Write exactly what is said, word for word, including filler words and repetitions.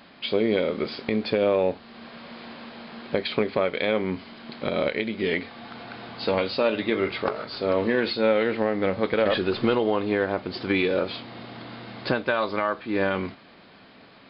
Actually, uh, this Intel X twenty-five M uh, eighty gig. So I decided to give it a try. So here's uh, here's where I'm going to hook it up. Actually, this middle one here happens to be a ten thousand R P M